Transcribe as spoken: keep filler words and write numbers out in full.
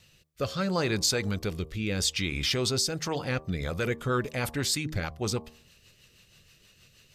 The highlighted segment of the P S G shows a central apnea that occurred after C PAP was applied.